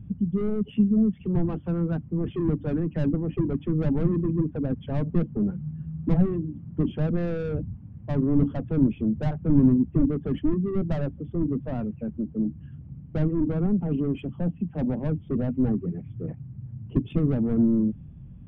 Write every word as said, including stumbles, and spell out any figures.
دیگه چیزی نیست که ما مثلا رفته باشیم مطالعه کرده باشیم با چه زبانی بگیم تا بچه ها بخونن. ما دچار آزمون و خطا میشیم. ده تا می‌نویسیم، دو تاش میگیره، بر اساس اون دو تا حرکت میکنیم. در این دوران پژوهش خاصی تا به حال صورت نگرفته که چه زبانی